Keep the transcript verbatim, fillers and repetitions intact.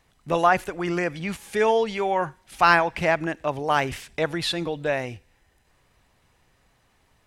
the life that we live. You fill your file cabinet of life every single day